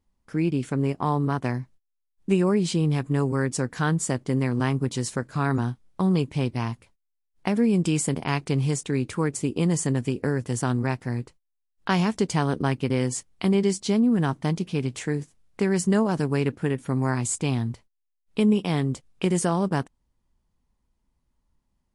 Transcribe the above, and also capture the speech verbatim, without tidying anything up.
Greedy from the All-Mother. The origine have no words or concept in their languages for karma, only payback. Every indecent act in history towards the innocent of the earth is on record. I have to tell it like it is, and it is genuine authenticated truth. There is no other way to put it from where I stand. In the end, it is all about